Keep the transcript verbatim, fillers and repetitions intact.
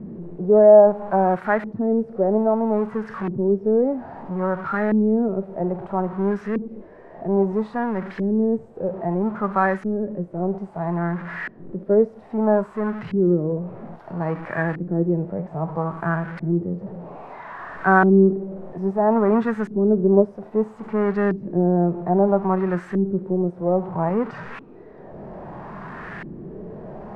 You're a five times Grammy-nominated composer. You're a pioneer of electronic music, a musician, a pianist, an improviser, a sound designer, the first female synth hero, like uh, The Guardian, for example, uh, termed it. Um, Suzanne ranges as one of the most sophisticated uh, analog modular synth performers worldwide.